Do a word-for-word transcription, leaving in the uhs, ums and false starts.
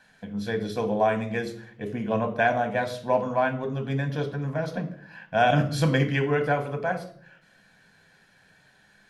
I can say the silver lining is, if we'd gone up then, I guess Rob and Ryan wouldn't have been interested in investing. Uh, so maybe it worked out for the best.